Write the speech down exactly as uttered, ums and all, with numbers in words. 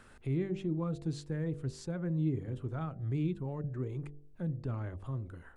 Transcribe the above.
Here she was to stay for seven years without meat or drink and die of hunger.